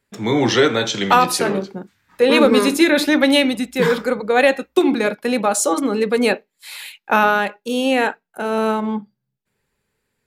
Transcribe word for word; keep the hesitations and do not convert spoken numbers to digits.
Мы уже начали медитировать. Абсолютно. Ты либо угу. медитируешь, либо не медитируешь, грубо говоря, это тумблер, ты либо осознан, либо нет. А, и эм,